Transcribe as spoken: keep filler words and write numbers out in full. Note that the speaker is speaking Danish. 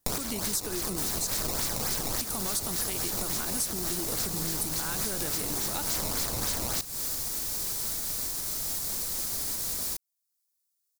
politisk og økonomisk. De kommer også konkret ind på markedsmuligheder på nogle af de markeder, der bliver lukket op.